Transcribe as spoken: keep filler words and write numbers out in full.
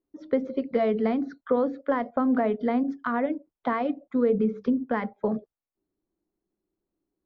specific guidelines, cross-platform guidelines aren't tied to a distinct platform.